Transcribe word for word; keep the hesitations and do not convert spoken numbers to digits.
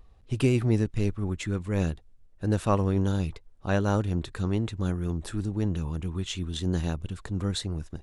He gave me the paper which you have read, and the following night I allowed him to come into my room through the window under which he was in the habit of conversing with me.